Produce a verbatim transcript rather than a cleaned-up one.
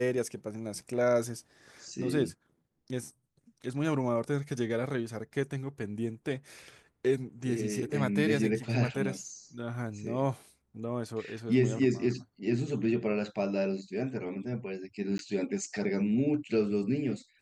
materias, que pasen las clases. No sé, Sí, es, es, es muy abrumador tener que llegar a revisar qué tengo pendiente en eh, diecisiete en materias, en diecisiete quince materias. cuadernos. Ajá, Sí. no, no, eso, eso es Y, muy es, y, es, y abrumador. es- y es un soplicio para la espalda de los estudiantes. Realmente me parece que los estudiantes cargan mucho, los, los niños